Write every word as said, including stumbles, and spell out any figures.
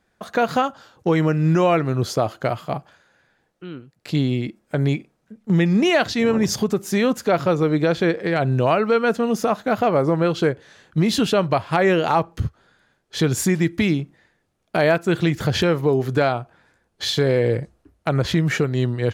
ככה, או אם הנוהל מנוסח ככה. Mm. כי אני מניח שאם הם ניסחו את הציוץ ככה, זה בגלל שהנוהל באמת מנוסח ככה, ואז אומר שמישהו שם ב-higher up של סי די פי, היה צריך להתחשב בעובדה שאנשים שונים יש